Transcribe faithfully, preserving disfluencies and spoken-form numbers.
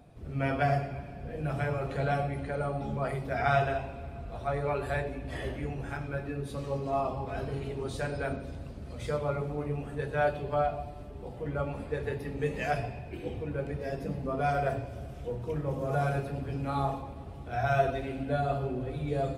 أما بعد، فإن خير الكلام كلام الله تعالى، وخير الهدي هدي محمد صلى الله عليه وسلم، وشر الأمور محدثاتها، وكل محدثة بدعة، وكل بدعة ضلالة، وكل ضلالة في النار. أعاذني الله وإياكم